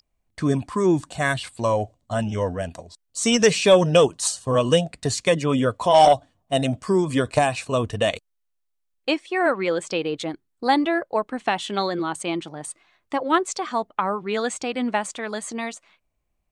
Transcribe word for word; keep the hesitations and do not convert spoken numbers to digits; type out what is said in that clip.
to improve cash flow on your rentals. See the show notes for a link to schedule your call and improve your cash flow today. If you're a real estate agent, lender, or professional in Los Angeles that wants to help our real estate investor listeners